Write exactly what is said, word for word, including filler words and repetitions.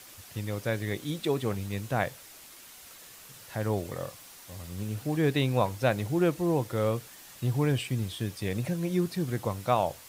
停留在这个一九九零年代，太落伍了。哦、你, 你忽略电影网站，你忽略部落格，你忽略虚拟世界，你看看 YouTube 的广告，